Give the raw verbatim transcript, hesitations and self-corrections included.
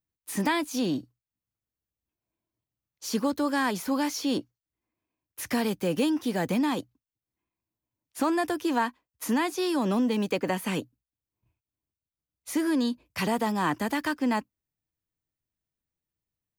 つなじい。仕事が忙しい。疲れて元気が出ない。そんな時はつなじいを飲んでみてください。すぐに体が温かくなって